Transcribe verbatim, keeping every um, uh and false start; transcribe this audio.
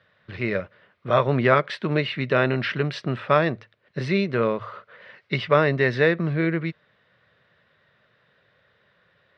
Wer, warum jagst du mich wie deinen schlimmsten Feind? Sieh doch, ich war in derselben Höhle wie